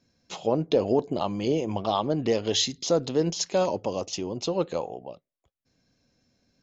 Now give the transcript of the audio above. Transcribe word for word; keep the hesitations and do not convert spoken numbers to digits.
Front der Roten Armee im Rahmen der Reschiza-Dwinsker Operation zurückerobert.